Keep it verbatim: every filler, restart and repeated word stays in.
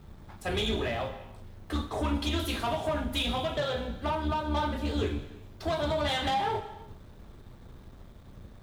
ฉันไม่อยู่แล้วคือคุณคิดดูสิครับว่าคนจริงเขาก็เดินล่อนล่อนล่อนไปที่อื่นทั่วทั้งโรงแรมแล้ว